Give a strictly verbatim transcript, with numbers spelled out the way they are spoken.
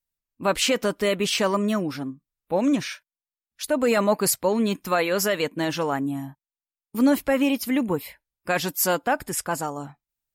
«Вообще-то ты обещала мне ужин, помнишь? Чтобы я мог исполнить твое заветное желание. Вновь поверить в любовь. Кажется, так ты сказала?»